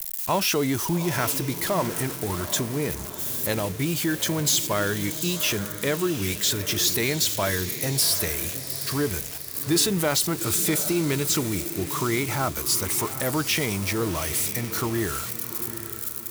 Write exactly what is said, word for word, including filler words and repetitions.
I'll show you who you have to become in order to win, and I'll be here to inspire you each and every week so that you stay inspired and stay driven. This investment of fifteen minutes a week will create habits that forever change your life and career.